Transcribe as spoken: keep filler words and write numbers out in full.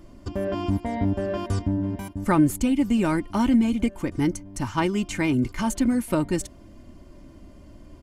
From state-of-the-art automated equipment to highly trained customer-focused